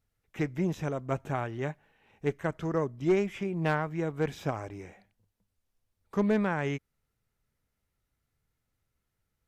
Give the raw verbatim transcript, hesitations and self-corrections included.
che vinse la battaglia e catturò dieci navi avversarie. Come mai